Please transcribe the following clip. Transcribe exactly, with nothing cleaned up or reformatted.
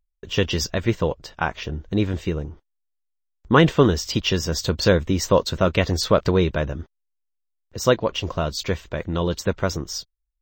that judges every thought, action, and even feeling. Mindfulness teaches us to observe these thoughts without getting swept away by them. It's like watching clouds drift but acknowledge their presence.